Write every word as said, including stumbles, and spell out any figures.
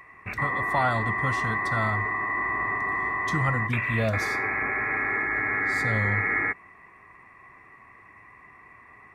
a file to push at uh, two hundred B P S. So